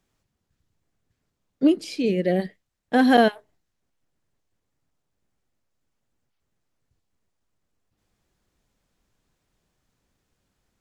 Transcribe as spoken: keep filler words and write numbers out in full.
Mentira. Aham.